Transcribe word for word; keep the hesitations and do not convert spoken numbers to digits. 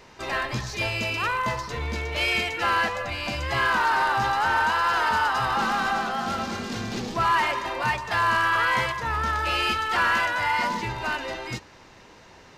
Can it see it what we love? Why do I sigh each time that you come into